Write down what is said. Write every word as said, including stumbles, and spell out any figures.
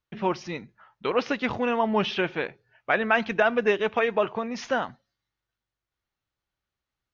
میپرسین درسته که خونه ما مشرفه، ولی من که دم به دقیقه پای بالکن نیستم.